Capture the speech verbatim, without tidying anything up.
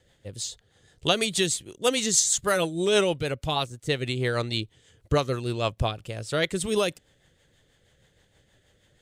Let me just let me just spread a little bit of positivity here on the Brotherly Love podcast, all right? Because we like